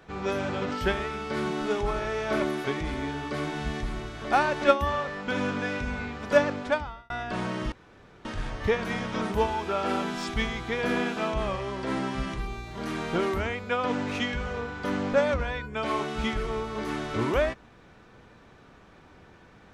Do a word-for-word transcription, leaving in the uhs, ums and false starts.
that'll change the way I feel. I don't believe that time can heal the wound I'm speaking of. There ain't no cure, there ain't no cure, there ain't